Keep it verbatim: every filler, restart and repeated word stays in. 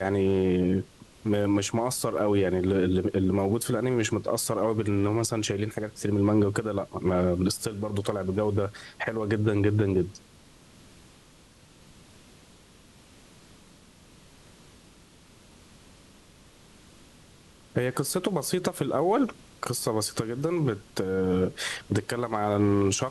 يعني م- مش مؤثر قوي، يعني اللي, اللي اللي موجود في الانمي مش متاثر قوي بان هم مثلا شايلين حاجات كتير من المانجا وكده. لا، ما- الستيل برضو طالع بجوده حلوه جدا جدا جدا. هي قصته بسيطه في الاول، قصة بسيطة جدا، بت... بتتكلم عن شخص